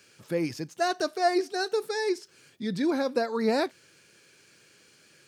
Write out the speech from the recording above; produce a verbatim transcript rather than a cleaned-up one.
face. It's not the face, not the face. You do have that react.